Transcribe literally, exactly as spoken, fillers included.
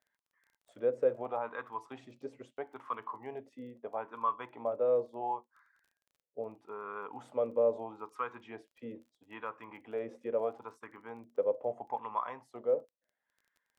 Zu der Zeit wurde halt Edwards richtig disrespected von der Community. Der war halt immer weg, immer da, so. Und äh, Usman war so dieser zweite G S P. So, jeder hat den geglaced, jeder wollte, dass der gewinnt. Der war Pound for Pound Nummer eins sogar.